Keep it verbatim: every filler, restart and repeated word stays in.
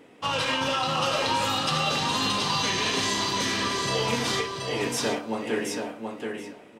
It's uh, one thirty. It's uh, one thirty.